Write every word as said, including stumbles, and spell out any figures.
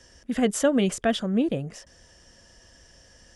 We've had so many special meetings.